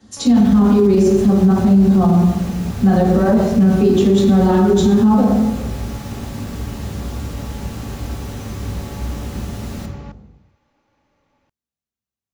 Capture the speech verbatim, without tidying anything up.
Two unhappy races have nothing in common, neither birth, nor features, nor language, nor habit.